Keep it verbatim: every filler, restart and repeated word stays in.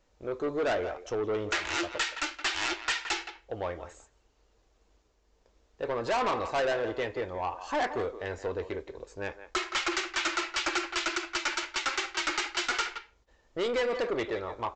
向くぐらいがちょうどいいんじゃないかと思います。で、このジャーマンの最大の利点というのは、早く演奏できるってことですね。人間の手首っていうのは、まあ、